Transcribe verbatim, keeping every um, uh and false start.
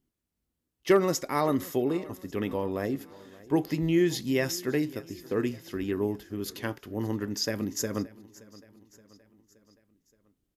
Journalist Alan Foley of the Donegal Live broke the news yesterday that the thirty-three-year-old who was capped one hundred seventy-seven